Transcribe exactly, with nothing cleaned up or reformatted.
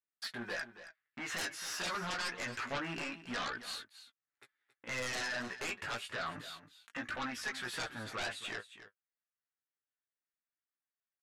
do that. He's had seven hundred twenty-eight yards and eight touchdowns and twenty-six receptions last year.